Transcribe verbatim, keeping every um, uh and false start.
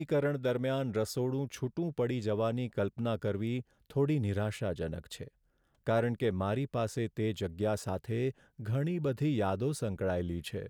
નવીકરણ દરમિયાન રસોડું છૂટું પડી જવાની કલ્પના કરવી થોડી નિરાશાજનક છે, કારણ કે મારી પાસે તે જગ્યા સાથે ઘણી બધી યાદો સંકળાયેલી છે.